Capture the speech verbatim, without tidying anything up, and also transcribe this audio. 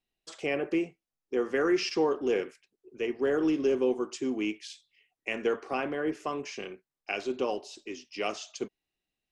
canopy, they're very short-lived. They rarely live over two weeks, and their primary function as adults is just to